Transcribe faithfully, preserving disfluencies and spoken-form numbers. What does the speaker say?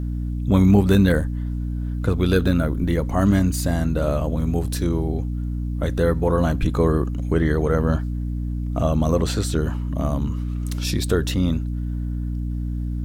when we moved in there, because we lived in the, the apartments, and uh, when we moved to right there, borderline Pico or Whittier or whatever, uh, my little sister, um, she's thirteen.